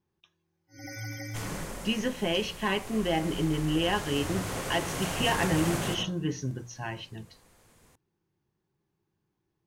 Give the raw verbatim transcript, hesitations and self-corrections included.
Diese Fähigkeiten werden in den Lehrreden als die vier analytischen Wissen bezeichnet.